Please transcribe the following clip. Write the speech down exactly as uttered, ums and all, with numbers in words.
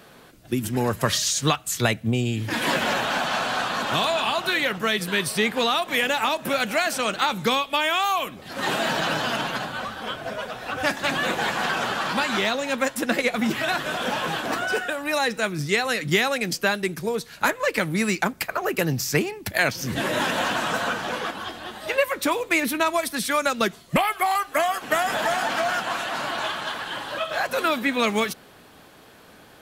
Leaves more for sluts like me. Oh, I'll do your Bridesmaid sequel. I'll be in it. I'll put a dress on. I've got my own. Am I yelling a bit tonight? I mean, I realised I was yelling, yelling and standing close. I'm like a really, I'm kind of like an insane person. You never told me. So when I watched the show and I'm like, burr, burr, burr, burr, burr, burr. I don't know if people are watching.